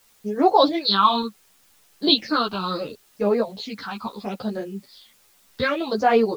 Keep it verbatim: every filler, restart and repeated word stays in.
如果是你要立刻的有勇气开口的话，可能不要那么在意我